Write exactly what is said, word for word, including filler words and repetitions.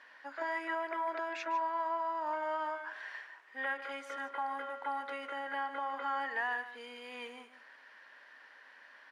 Rayonnons de joie, le Christ nous conduit de la mort à la vie.